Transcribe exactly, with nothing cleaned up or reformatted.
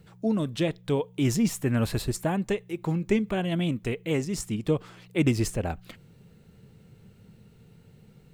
Un oggetto esiste nello stesso istante e contemporaneamente è esistito ed esisterà.